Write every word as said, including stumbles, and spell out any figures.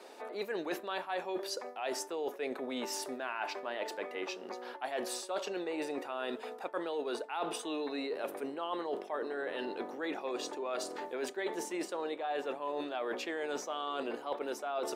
Even with my high hopes, I still think we smashed my expectations. I had such an amazing time. Peppermill was absolutely a phenomenal partner and a great host to us. It was great to see so many guys at home that were cheering us on and helping us out.